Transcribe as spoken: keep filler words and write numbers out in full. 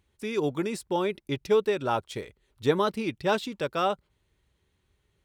વસ્તી ઓગણીસ પોઇન્ટ ઇઠ્યોતેર લાખ છે, જેમાંથી ઈઠ્યાશી ટકા